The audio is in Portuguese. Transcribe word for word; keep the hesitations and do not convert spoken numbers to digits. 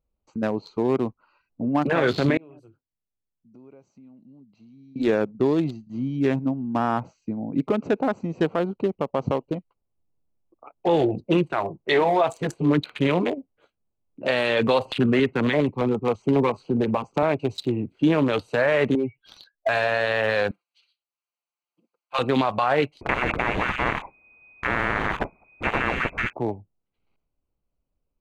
né, o soro, uma Não, eu também caixinha uso. dura assim um, um dia, dois dias no máximo. E quando você tá assim, você faz o quê para passar o tempo? Ou, então, eu assisto muito filme, é, gosto de ler também, quando eu tô assim, eu gosto de ler bastante, assistir filme ou série, é, fazer uma bike.